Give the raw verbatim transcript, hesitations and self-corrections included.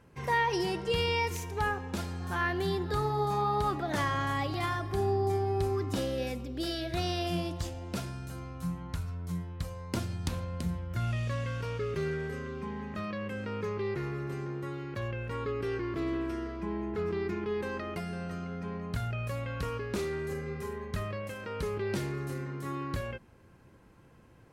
Тает детство, память добрая будет беречь.